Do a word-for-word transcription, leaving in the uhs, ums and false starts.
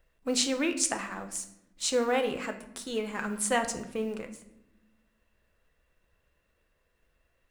When she reached the house, she already had the key in her uncertain fingers.